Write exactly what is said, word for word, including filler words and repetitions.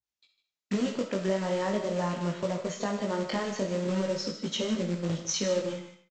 L'unico problema reale dell'arma fu la costante mancanza di un numero sufficiente di munizioni.